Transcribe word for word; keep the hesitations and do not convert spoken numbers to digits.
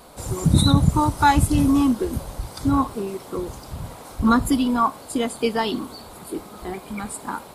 商工会青年部の、えーと、お祭りのチラシデザインをさせていただきました。